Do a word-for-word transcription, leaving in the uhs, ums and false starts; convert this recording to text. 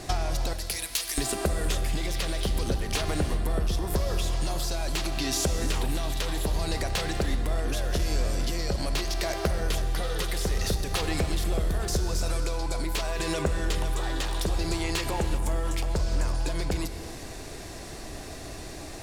I start to get it broken, it's a purse. Niggas cannot keep up like they driving in reverse. Reverse. North side, you can get served. The North thirty-four hundred got thirty-three birds. Yeah, yeah, my bitch got curves. Curve. The Cody got me slurred. Suicidal dough got me fired in a bird. twenty million nigga on the verge. Now, let me get it.